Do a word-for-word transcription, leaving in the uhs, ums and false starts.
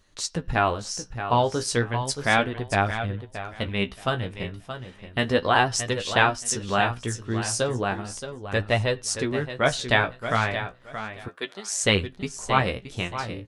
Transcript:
the palace, all the servants crowded about him and made fun of him, and at last their shouts and laughter grew so loud that the head steward rushed out crying, "For goodness sake, be quiet, can't you?